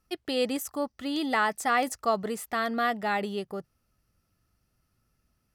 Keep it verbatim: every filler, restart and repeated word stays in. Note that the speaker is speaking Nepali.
पेरिसको प्री लाचाइज कब्रिस्तानमा गाडिएको